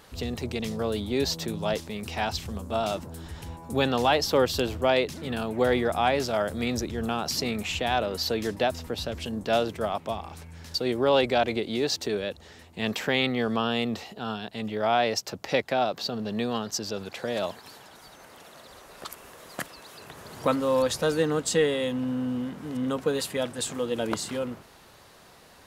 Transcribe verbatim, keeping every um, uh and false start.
into getting really used to light being cast from above. When the light source is right, you know, where your eyes are, it means that you're not seeing shadows, so your depth perception does drop off. So you really got to get used to it and train your mind uh, and your eyes to pick up some of the nuances of the trail. Cuando estás de noche no puedes fiarte solo de la visión.